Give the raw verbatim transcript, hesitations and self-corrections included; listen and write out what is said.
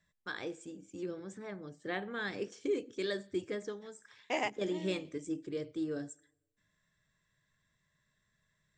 Mae, sí, sí, vamos a demostrar, mae, que, que las ticas somos inteligentes y creativas.